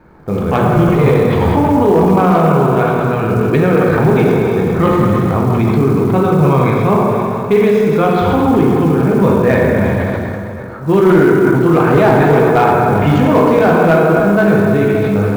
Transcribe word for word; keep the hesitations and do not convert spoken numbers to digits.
아, 이게 처음으로 한마디를, 왜냐면 아무리, 그렇습니다. 아무리 인터뷰를 못하는 상황에서 케이비에스가 처음으로 인터뷰를 한 건데, 그거를 보도를 아예 안 해버렸다. 비중을 어떻게 하는가는 판단이 문제이겠지만,